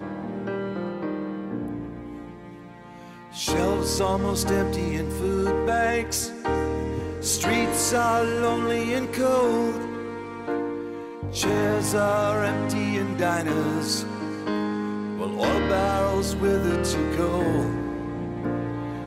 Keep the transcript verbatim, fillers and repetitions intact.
Shelves almost empty in food bags. Streets are lonely and cold. Chairs are empty in diners, while oil barrels wither to gold.